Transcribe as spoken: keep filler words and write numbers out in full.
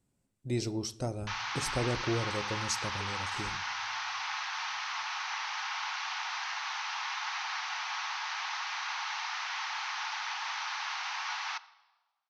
Disgustada, está de acuerdo con esta valoración.